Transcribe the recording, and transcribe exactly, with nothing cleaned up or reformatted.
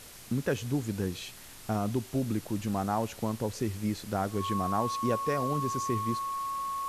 muitas dúvidas uh, do público de Manaus quanto ao serviço da Águas de Manaus e até onde esse serviço